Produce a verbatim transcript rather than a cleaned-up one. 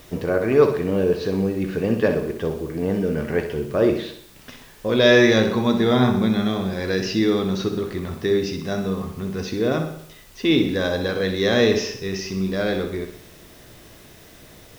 Entre Ríos, que no debe ser muy diferente a lo que está ocurriendo en el resto del país. Hola Edgar, ¿cómo te va? Bueno, no, agradecido a nosotros que nos esté visitando nuestra ciudad. Sí, la, la realidad es, es similar a lo que